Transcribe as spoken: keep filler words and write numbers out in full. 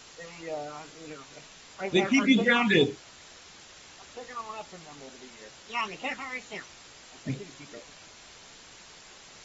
they, uh, you know, I, they I, keep I'm you grounded. I'm taking a lesson from them over the years. Yeah, and they can't hurry soon. Thank you to keep it.